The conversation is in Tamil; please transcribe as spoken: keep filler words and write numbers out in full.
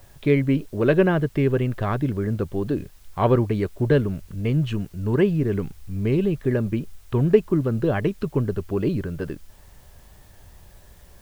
கேள்வி உலகநாதத்தேவரின் காதில் விழுந்தபோது அவருடைய குடலும் நெஞ்சும் நுரையீரலும் மேலே கிளம்பி தொண்டைக்குள் வந்து அடைத்துக் கொண்டது போலே இருந்தது.